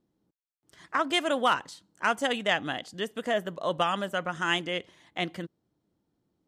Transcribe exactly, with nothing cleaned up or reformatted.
I'll give it a watch. I'll tell you that much. Just because the Obamas are behind it and con-